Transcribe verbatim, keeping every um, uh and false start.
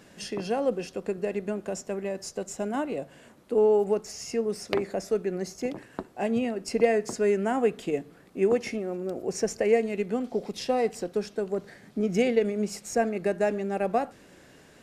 Жалобы, что когда ребенка оставляют в стационаре, то вот в силу своих особенностей они теряют свои навыки, и очень состояние ребенка ухудшается, то, что вот неделями, месяцами, годами нарабатывают.